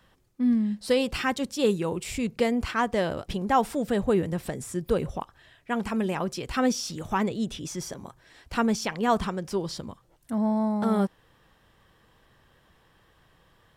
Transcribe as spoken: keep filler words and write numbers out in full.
嗯，所以他就借由去跟他的频道付费会员的粉丝对话，让他们了解他们喜欢的议题是什么，他们想要他们做什么。哦，嗯。